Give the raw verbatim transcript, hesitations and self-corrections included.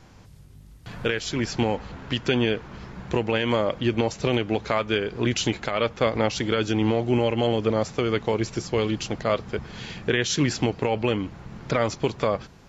Rešili smo pitanje problema jednostrane blokade ličnih karata. Naši građani mogu normalno da nastave da koriste svoje lične karte. Rešili smo problem transporta